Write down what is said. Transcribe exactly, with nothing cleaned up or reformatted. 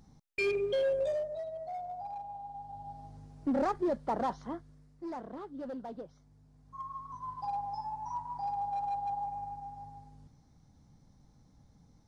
Radio Terrassa, la ràdio del Vallès.